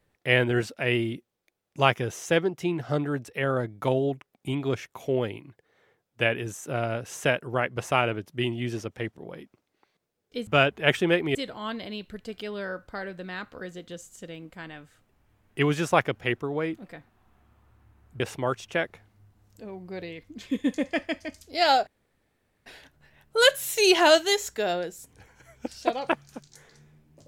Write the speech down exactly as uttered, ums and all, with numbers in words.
and there's a like a seventeen hundreds era gold English coin that is uh, set right beside of it. It's being used as a paperweight. Is, but actually make me... Is it on any particular part of the map, or is it just sitting kind of... It was just like a paperweight. Okay. A smarts check. Oh, goody. Yeah. Let's see how this goes. Shut up.